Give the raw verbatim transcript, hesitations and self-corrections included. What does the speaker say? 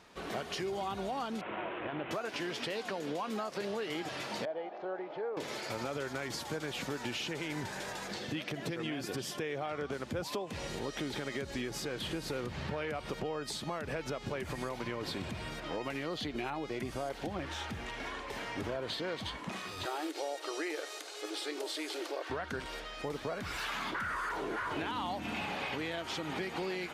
A two on one, and the Predators take a one nothing lead at eight thirty-two. Another nice finish for Duchene. He continues Tremendous. to stay harder than a pistol. Look who's going to get the assist. Just a play up the board. Smart heads-up play from Roman Josi. Roman Josi now with eighty-five points with that assist. Tying Paul Kariya for the single-season club record for the Predators. Now we have some big league